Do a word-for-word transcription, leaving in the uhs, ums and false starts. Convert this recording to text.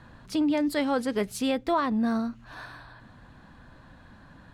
今天最后这个阶段呢，